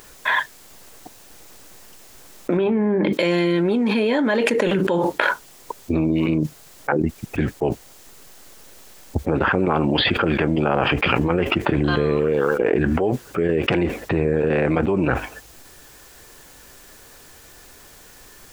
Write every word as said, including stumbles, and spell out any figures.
مين آه مين هي ملكة البوب؟ مم، ملكة البوب. احنا دخلنا على الموسيقى الجميلة على فكرة. ملكة ال- البوب كانت مادونا.